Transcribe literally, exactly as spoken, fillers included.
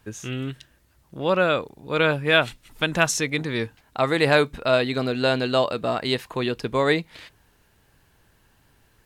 Mm. What a what a yeah fantastic interview. I really hope uh, you're gonna learn a lot about E F Kouya Tobori.